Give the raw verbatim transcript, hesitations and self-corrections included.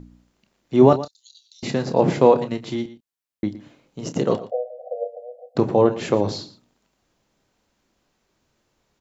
We want nations offshore energy instead of to foreign shores.